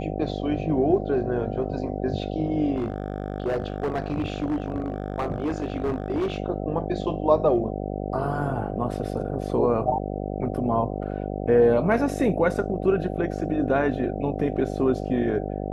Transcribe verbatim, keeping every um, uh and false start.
de pessoas de outras, né, de outras empresas que, que é tipo naquele estilo de um, uma mesa gigantesca com uma pessoa do lado da outra. Ah, nossa, essa soa muito mal. É, mas assim, com essa cultura de flexibilidade, não tem pessoas que